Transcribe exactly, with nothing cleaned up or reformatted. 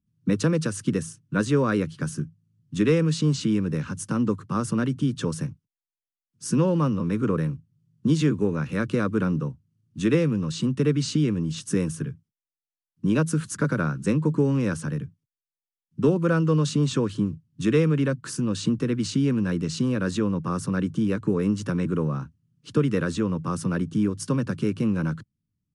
めちゃめちゃ好きです。ラジオアイアキカス。ジュレーム新 シーエム で初単独パーソナリティ挑戦。スノーマンの目黒蓮、にじゅうごがヘアケアブランド、ジュレームの新テレビ シーエム に出演する。にがつふつかから全国オンエアされる。同ブランドの新商品、ジュレームリラックスの新テレビ シーエム 内で深夜ラジオのパーソナリティ役を演じた目黒は、一人でラジオのパーソナリティを務めた経験がなく、